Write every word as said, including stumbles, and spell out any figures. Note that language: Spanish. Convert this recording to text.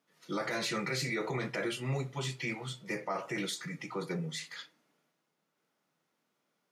La canción recibió comentarios muy positivos de parte de los críticos de música.